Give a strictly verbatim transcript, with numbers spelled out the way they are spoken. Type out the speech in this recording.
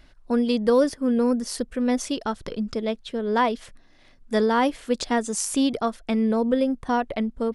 Only those who know the supremacy of the intellectual life, the life which has a seed of ennobling thought and purpose,